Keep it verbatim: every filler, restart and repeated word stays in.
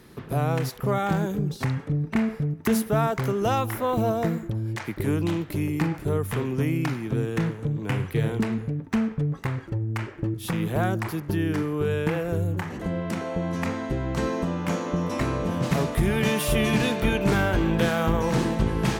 Past crimes, despite the love for her, he couldn't keep her from leaving again. She had to do it. How could you shoot a good man down